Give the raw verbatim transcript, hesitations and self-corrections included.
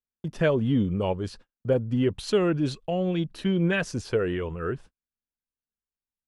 I tell you, novice, that the absurd is only too necessary on earth.